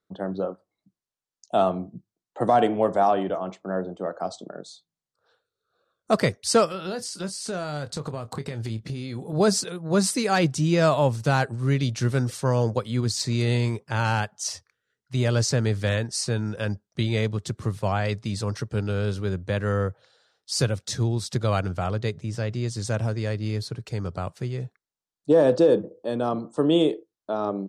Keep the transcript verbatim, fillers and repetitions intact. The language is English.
in terms of um, providing more value to entrepreneurs and to our customers. Okay, so let's let's uh, talk about Quick M V P. Was was the idea of that really driven from what you were seeing at the L S M events and and being able to provide these entrepreneurs with a better set of tools to go out and validate these ideas? Is that how the idea sort of came about for you? Yeah, it did. And um, for me, um,